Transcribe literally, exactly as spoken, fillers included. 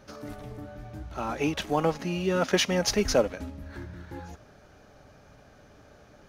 uh, ate one of the uh, fishman steaks out of it.